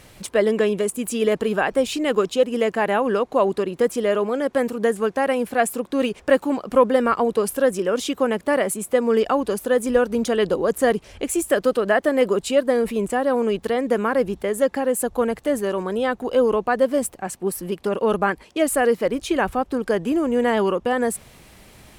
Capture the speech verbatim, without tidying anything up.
Pe lângă investițiile private și negocierile care au loc cu autoritățile române pentru dezvoltarea infrastructurii, precum problema autostrăzilor și conectarea sistemului autostrăzilor din cele două țări, există totodată negocieri de înființare a unui tren de mare viteză care să conecteze România cu Europa de Vest, a spus Victor Orban. El s-a referit și la faptul că din Uniunea Europeană